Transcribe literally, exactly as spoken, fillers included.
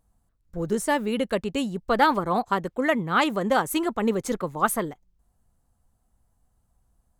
புதுசா வீடு கட்டிட்டு இப்ப தான் வரோம், அதுக்குள்ள நாய் வந்து அசிங்கம் பண்ணி வச்சிருக்கு வாசல்ல.